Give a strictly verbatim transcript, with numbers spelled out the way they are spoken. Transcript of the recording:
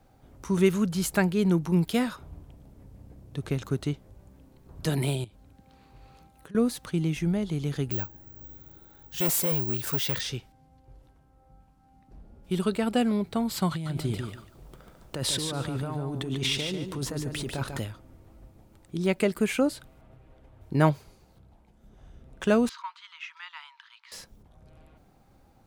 Pouvez-vous distinguer nos bunkers ? De quel côté ? Donnez !» Klaus prit les jumelles et les régla. « Je sais où il faut chercher. » Il regarda longtemps sans rien, rien dire. dire. Tasso arriva en haut de l'échelle et posa le pied par terre. « Il y a quelque chose ? » ?»« Non. » Klaus rendit les jumelles à Hendrix.